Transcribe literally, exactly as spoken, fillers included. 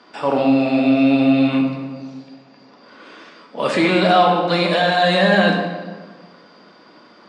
وفي الأرض آيات